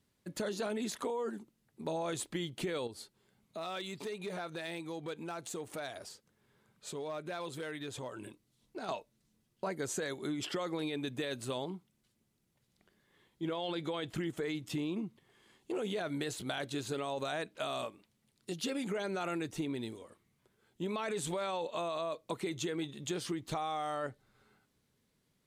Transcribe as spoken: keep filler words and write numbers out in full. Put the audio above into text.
The touchdown he scored, boy, speed kills. Uh, you think you have the angle, but not so fast. So uh, that was very disheartening. Now, like I said, we were struggling in the dead zone. You know, only going three for eighteen. You know, you have mismatches and all that. Uh, is Jimmy Graham not on the team anymore? You might as well, uh, okay, Jimmy, just retire.